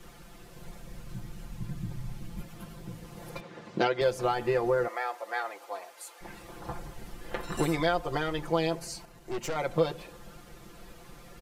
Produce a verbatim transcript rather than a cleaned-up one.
Now to give us an idea where to mount the mounting clamps. When you mount the mounting clamps, you try to put